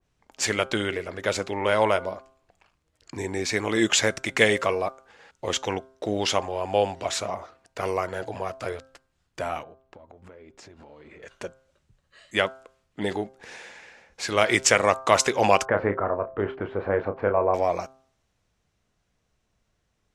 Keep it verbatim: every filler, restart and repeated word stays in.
sillä tyylillä, mikä se tulee olemaan. Niin, niin siinä oli yksi hetki keikalla, olisiko ollut Kuusamoa, Mombasaa, tällainen, kun mä tajuin, että tää uppoa kuin veitsi voi. Että, ja niin kuin sillä itse rakkaasti omat käsikarvat pystyssä seisot siellä lavalla.